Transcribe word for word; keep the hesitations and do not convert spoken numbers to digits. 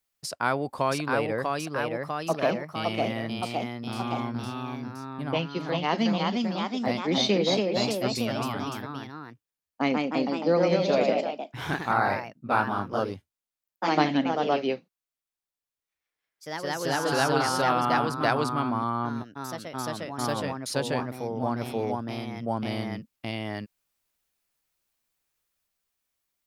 S I will call you I will later, call you later, Okay, later, okay, and, okay, okay. um, you know Thank you for having me. I appreciate it. thanks for being on. I I I really enjoyed it. Alright, bye, mom, love you. Bye, honey, love you. So that was so that was that was that was that was that was my mom, um, such a such a such a such a wonderful wonderful woman woman, and